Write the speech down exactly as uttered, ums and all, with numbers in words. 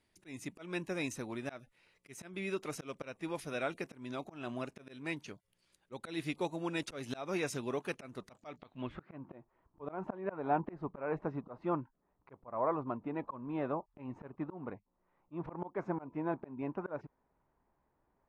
principalmente de inseguridad, que se han vivido tras el operativo federal que terminó con la muerte del Mencho. Lo calificó como un hecho aislado y aseguró que tanto Tapalpa como su gente podrán salir adelante y superar esta situación, que por ahora los mantiene con miedo e incertidumbre. Informó que se mantiene al pendiente de la situación